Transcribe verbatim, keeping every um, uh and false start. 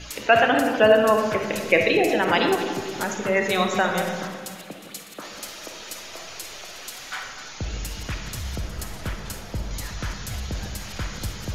El plátano es el plátano que, que fríe, es el amarillo, así le decimos también.